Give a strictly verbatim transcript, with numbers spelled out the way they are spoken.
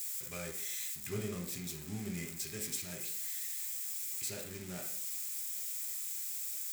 by dwelling on things and ruminating to death. It's like, it's like living that